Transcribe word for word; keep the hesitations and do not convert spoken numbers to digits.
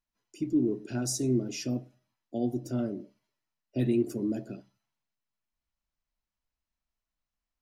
People were passing my shop all the time, heading for Mecca.